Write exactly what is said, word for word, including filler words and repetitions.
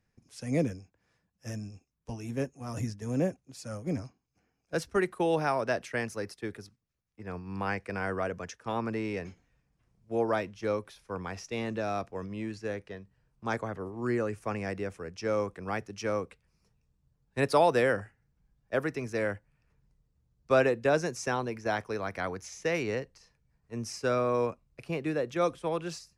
sing it and and believe it while he's doing it. So, you know. That's pretty cool how that translates, too, because, you know, Mike and I write a bunch of comedy, and we'll write jokes for my stand-up or music, and Mike will have a really funny idea for a joke and write the joke, and it's all there. Everything's there. But it doesn't sound exactly like I would say it, and so I can't do that joke, so I'll just